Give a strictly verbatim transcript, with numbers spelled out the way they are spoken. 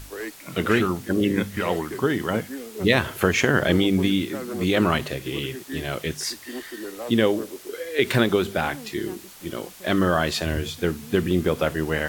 Agree. Sure, I mean, y'all would agree, right? Yeah, for sure. I mean, the the M R I technique, you know, it's, you know, it kind of goes back to, you know, M R I centers. They're they're being built everywhere.